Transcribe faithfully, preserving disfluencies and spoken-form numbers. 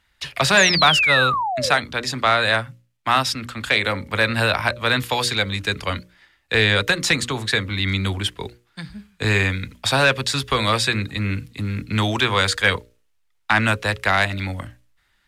Og så har jeg egentlig bare skrevet en sang, der ligesom bare er meget sådan konkret om, hvordan, havde, hvordan forestiller jeg mig lige den drøm. Øh, og den ting stod for eksempel i min notesbog. Mm-hmm. Øh, og så havde jeg på et tidspunkt også en, en, en note, hvor jeg skrev, I'm not that guy anymore.